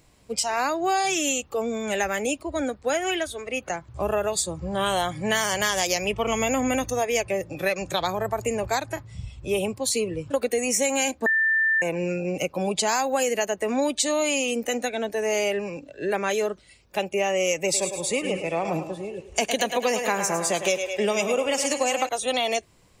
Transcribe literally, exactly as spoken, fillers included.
Mucha agua y con el abanico cuando puedo y la sombrita. Horroroso. Nada, nada, nada. Y a mí por lo menos, menos todavía, que re- trabajo repartiendo cartas y es imposible. Lo que te dicen es, pues, eh, con mucha agua, hidrátate mucho e intenta que no te dé la mayor cantidad de, de sol posible. Pero vamos, es imposible. Es que tampoco descansas, o sea que lo mejor hubiera sido coger vacaciones en el...